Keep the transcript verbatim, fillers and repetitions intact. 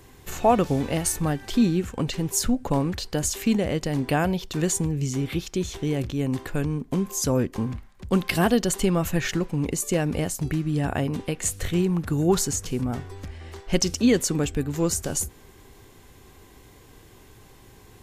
Forderung erstmal tief und hinzu kommt, dass viele Eltern gar nicht wissen, wie sie richtig reagieren können und sollten. Und gerade das Thema Verschlucken ist ja im ersten Babyjahr ein extrem großes Thema. Hättet ihr zum Beispiel gewusst, dass